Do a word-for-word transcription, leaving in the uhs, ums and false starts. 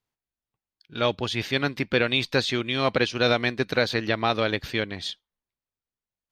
La oposición antiperonista se unió apresuradamente tras el llamado a elecciones.